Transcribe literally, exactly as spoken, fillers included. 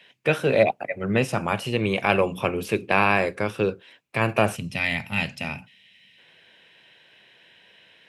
ก็คือเอไอมันไม่สามารถที่จะมีอารมณ์ความรู้สึกได้ก็คือการตัดสินใจอะอาจจะ